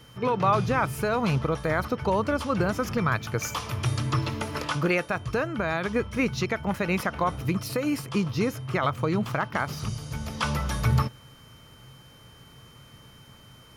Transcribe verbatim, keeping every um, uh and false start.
Global de ação em protesto contra as mudanças climáticas. Greta Thunberg critica a conferência C O P vinte e seis e diz que ela foi um fracasso.